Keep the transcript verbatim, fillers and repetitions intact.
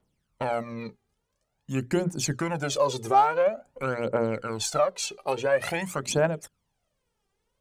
Um, je kunt, ze kunnen dus als het ware uh, uh, uh, straks, als jij geen vaccin hebt